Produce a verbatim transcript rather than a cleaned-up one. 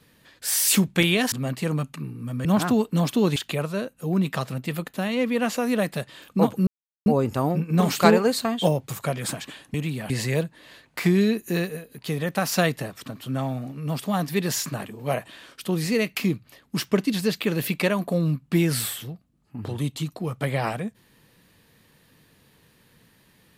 Se o P S manter uma... uma não, ah. estou, não estou a dizer esquerda, a única alternativa que tem é virar-se à direita. Ou, não, ou então não provocar estou, eleições. Ou provocar eleições. Eu iria dizer que, uh, que a direita aceita. Portanto, não, não estou a antever esse cenário. Agora, estou a dizer é que os partidos da esquerda ficarão com um peso político a pagar